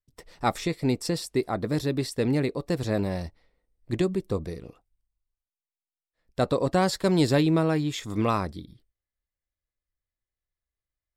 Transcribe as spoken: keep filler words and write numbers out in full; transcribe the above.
a všechny cesty a dveře byste měli otevřené, kdo by to byl? Tato otázka mě zajímala již v mládí.